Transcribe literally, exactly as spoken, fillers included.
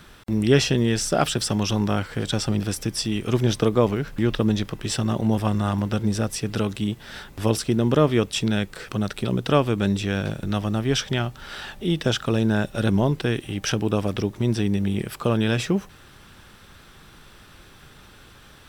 Jesień jest zawsze w samorządach czasem inwestycji, również drogowych. Jutro będzie podpisana umowa na modernizację drogi w Wolskiej Dąbrowie, odcinek ponadkilometrowy, będzie nowa nawierzchnia i też kolejne remonty i przebudowa dróg, między innymi w Kolonie Lesiów.